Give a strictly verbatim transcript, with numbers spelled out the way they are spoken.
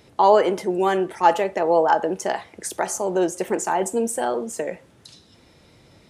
all into one project that will allow them to express all those different sides of themselves? Or